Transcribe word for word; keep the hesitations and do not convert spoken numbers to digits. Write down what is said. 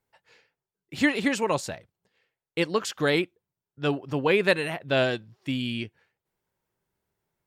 here, here's what I'll say. It looks great. The the way that it the the